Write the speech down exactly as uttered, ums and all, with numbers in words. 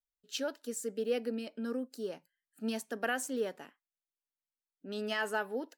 четки с оберегами на руке вместо браслета. «Меня зовут